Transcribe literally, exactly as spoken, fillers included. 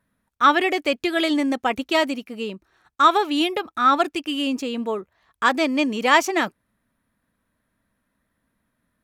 അവരുടെ തെറ്റുകളിൽ നിന്ന് പഠിക്കാതിരിക്കുകയും അവ വീണ്ടും ആവർത്തിക്കുകയും ചെയ്യുമ്പോൾ അത് എന്നെ നിരാശനാ